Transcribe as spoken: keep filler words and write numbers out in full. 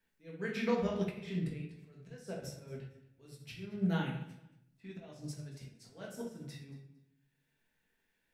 The original publication date for this episode was June ninth, two thousand seventeen. So let's listen to